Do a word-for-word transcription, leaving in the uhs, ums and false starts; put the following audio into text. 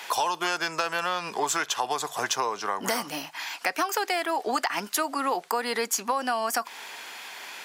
걸어둬야 된다면은 옷을 접어서 걸쳐주라고요? 네네. 그러니까 평소대로 옷 안쪽으로 옷걸이를 집어넣어서